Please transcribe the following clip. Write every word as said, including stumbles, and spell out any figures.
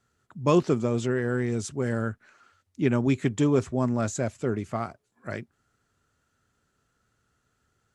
both of those are areas where, you know, we could do with one less F thirty-five, right?